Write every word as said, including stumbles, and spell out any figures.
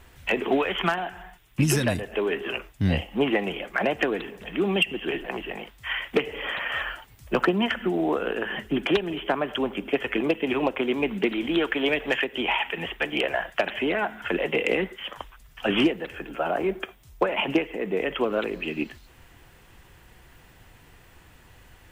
هو اسمها ميزانية التوازن. ميزانية معناها توازن. اليوم مش متوازنة ميزانية. لو كان ناخذوا الكلام اللي استعملته انت ثلاثه كلمات اللي هما كلمات دليليه وكلمات مفاتيح بالنسبه لي انا، ترفيع في الاداءات، زياده في الضرائب، واحداث اداءات وضرائب جديده.